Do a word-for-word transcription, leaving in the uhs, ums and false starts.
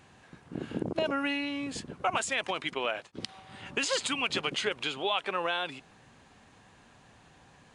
Memories. Where are my Sandpoint people at? This is too much of a trip just walking around here.